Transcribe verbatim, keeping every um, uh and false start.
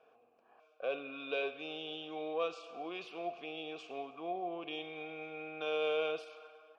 الذي يوسوس في صدور الناس